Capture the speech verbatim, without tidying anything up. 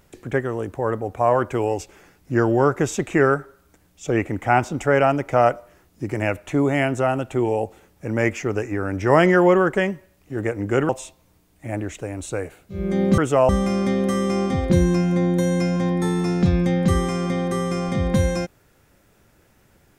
particularly portable power tools, your work is secure, so you can concentrate on the cut, you can have two hands on the tool, and make sure that you're enjoying your woodworking, you're getting good results, and you're staying safe. Result.